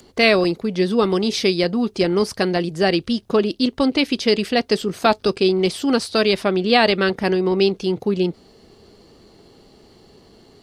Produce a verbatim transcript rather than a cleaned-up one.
Matteo, in cui Gesù ammonisce gli adulti a non scandalizzare i piccoli, il pontefice riflette sul fatto che in nessuna storia familiare mancano i momenti in cui l'intero